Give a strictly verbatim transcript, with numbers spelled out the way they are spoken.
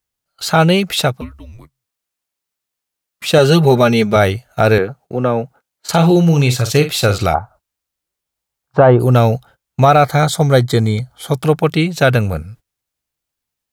सानै फिसाफोर दंमोन। फिसाजो भबानी बाई आरो उनाव साहू मुंनि सासे फिसाज्ला, जाय उनाव माराठा साम्रायजोनि छत्रपति जादोंमोन।